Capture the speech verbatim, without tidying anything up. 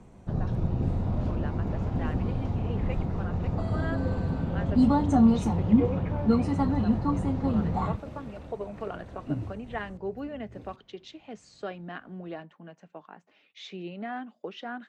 이번 정류장은 농수산물 유통센터입니다. خب اون فلان اتفاق می‌کنی رنگ و بوی اون اتفاق چه چه حسای معمولاً تو اون اتفاق هست؟ شیرینن، خوشن،